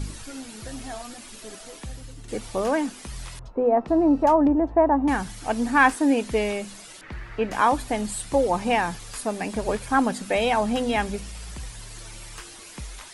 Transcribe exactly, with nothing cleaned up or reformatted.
Den her under på. Det prøver jeg. Det er sådan en sjov lille fætter her, og den har sådan et, øh, et afstandsspor her, som man kan rykke frem og tilbage afhængig af om vi